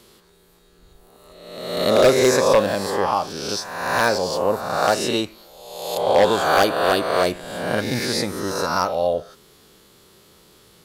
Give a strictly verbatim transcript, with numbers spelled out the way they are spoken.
Doug Hasek on the Hemisphere Hops just has a lot of complexity. All those ripe, ripe, ripe, interesting fruits that not all